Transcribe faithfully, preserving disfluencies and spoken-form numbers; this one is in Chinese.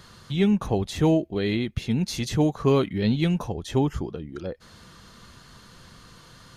鹰口鳅为平鳍鳅科原鹰口鳅属的鱼类。